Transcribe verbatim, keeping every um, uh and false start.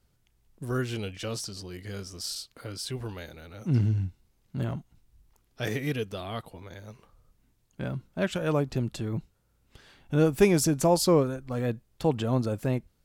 version of Justice League has this has Superman in it. Mm-hmm. Yeah. I hated the Aquaman. Yeah. Actually, I liked him too. And the thing is, it's also, like I told Jones, I think